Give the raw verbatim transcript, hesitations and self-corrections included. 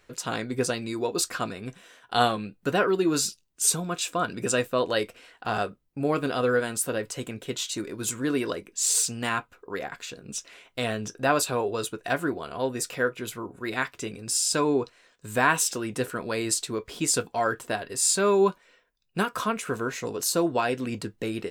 of time because I knew what was coming. Um, but that really was so much fun because I felt like uh, more than other events that I've taken Kitsch to, it was really like snap reactions. And that was how it was with everyone. All of these characters were reacting in so vastly different ways to a piece of art that is so, not controversial, but so widely debated